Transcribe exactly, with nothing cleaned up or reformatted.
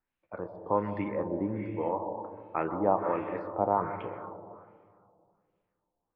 Respondi en lingvo alia ol Esperanto.